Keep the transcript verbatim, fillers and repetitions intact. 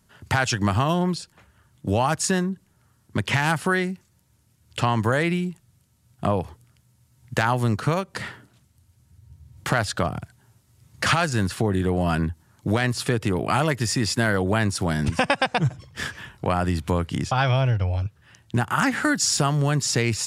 Patrick Mahomes, Watson, McCaffrey, Tom Brady, oh, Dalvin Cook, Prescott, Cousins forty to one, Wentz fifty to one. I like to see a scenario Wentz wins. Wow, these bookies. five hundred to one. Now, I heard someone say